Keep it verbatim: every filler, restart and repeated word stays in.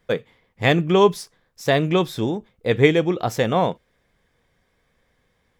hand gloves চেন গ্ল'ভছো available আছে ন